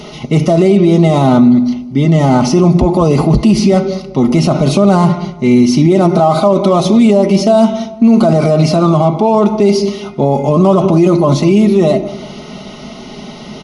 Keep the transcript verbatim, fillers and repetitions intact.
Esta ley viene a, viene a hacer un poco de justicia, porque esas personas, eh, si bien han trabajado toda su vida, quizás nunca les realizaron los aportes o, o no los pudieron conseguir. Eh,